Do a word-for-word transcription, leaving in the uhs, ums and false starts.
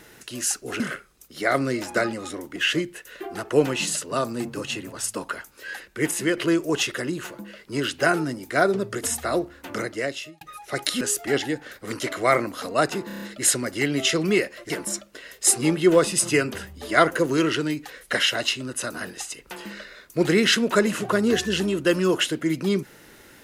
Кис уже явно из дальнего взру бежит на помощь славной дочери Востока. Пред светлые очи калифа нежданно-негаданно предстал бродячий факир спежья в антикварном халате и самодельной челме. С ним его ассистент ярко выраженной кошачьей национальности. Мудрейшему калифу, конечно же, невдомек, что перед ним